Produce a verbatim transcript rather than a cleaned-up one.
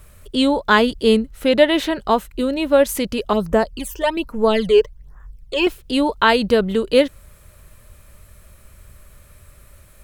এফইউআইএন federation of university of the Islamic ওয়ার্ল্ডের এফইউআইডব্লিউ এর